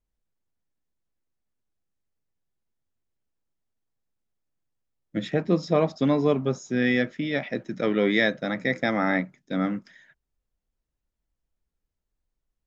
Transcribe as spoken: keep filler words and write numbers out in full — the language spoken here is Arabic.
مش حتة صرفت نظر، بس هي في حتة أولويات. أنا كده كده معاك تمام.